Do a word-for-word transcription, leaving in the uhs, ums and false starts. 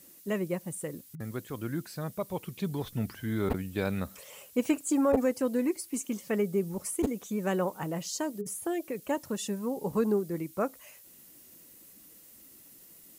La Vega Facel. Une voiture de luxe, hein, pas pour toutes les bourses non plus, euh, Yann. Effectivement, une voiture de luxe puisqu'il fallait débourser l'équivalent à l'achat de cinq quatre chevaux Renault de l'époque.